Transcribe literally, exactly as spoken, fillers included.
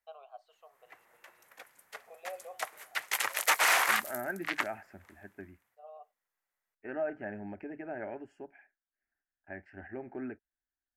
ويحسسهم بالكليه اللي هم فيها. طب انا عندي فكره احسن في الحته دي. اه ايه رايك؟ يعني هم كده كده هيقعدوا الصبح هيتشرح لهم كل